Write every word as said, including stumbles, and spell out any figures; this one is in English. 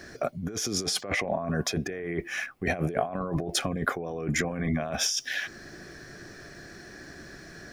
Uh, this is a special honor. Today, we have the Honorable Tony Coelho joining us.